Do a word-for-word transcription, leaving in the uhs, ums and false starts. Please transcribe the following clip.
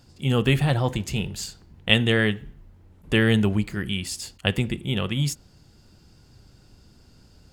you know, they've had healthy teams, and they're they're in the weaker East. I think that, you know, the East